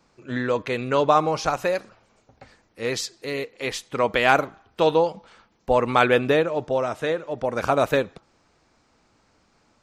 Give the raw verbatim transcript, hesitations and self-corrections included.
lo que no vamos a hacer es eh, estropear todo por malvender o por hacer o por dejar de hacer.